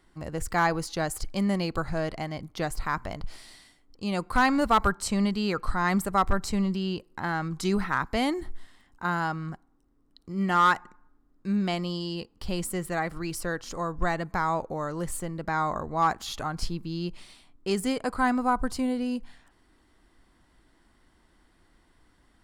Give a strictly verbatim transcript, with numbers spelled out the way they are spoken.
This guy was just in the neighborhood and it just happened. You know, crime of opportunity or crimes of opportunity um, do happen. Um, not many cases that I've researched or read about or listened about or watched on T V. Is it a crime of opportunity?